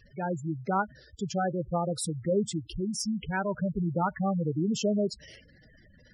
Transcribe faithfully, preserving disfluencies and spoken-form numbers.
Guys, you've got to try their products, so go to K C Cattle Company dot com. It'll be in the show notes.